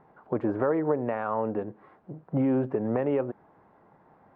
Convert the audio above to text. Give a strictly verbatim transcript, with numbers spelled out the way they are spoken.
which is very renowned and used in many of the